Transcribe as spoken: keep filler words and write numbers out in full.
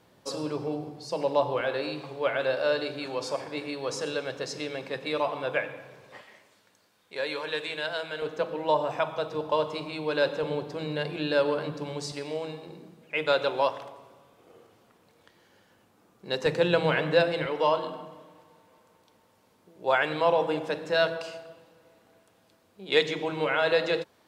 رسوله صلى الله عليه وعلى آله وصحبه وسلم تسليما كثيرا. أما بعد، يا أيها الذين آمنوا اتقوا الله حق تقاته ولا تموتن إلا وأنتم مسلمون. عباد الله، نتكلم عن داء عضال وعن مرض فتاك يجب المعالجة